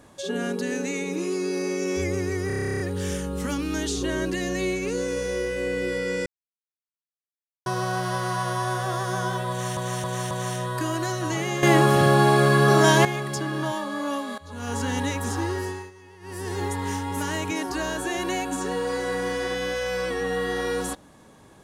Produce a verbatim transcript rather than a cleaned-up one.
Chandelier, from the chandelier, gonna live like tomorrow doesn't exist, like it doesn't exist.